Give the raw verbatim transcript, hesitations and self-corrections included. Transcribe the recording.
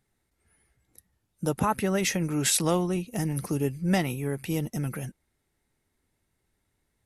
The population grew slowly and included many European immigrant.